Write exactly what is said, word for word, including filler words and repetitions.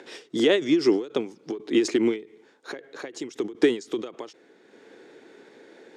Я вижу в этом, вот если мы хотим, чтобы теннис туда пошел,